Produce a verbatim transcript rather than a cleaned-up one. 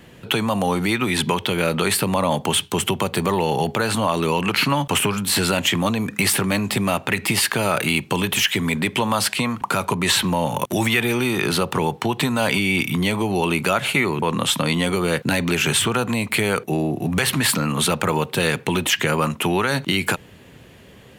To imamo u vidu i zbog toga doista moramo postupati vrlo oprezno, ali odlučno, poslužiti se znači onim instrumentima pritiska i političkim i diplomatskim kako bismo uvjerili zapravo Putina i njegovu oligarhiju, odnosno i njegove najbliže suradnike u besmislenu zapravo te političke avanture i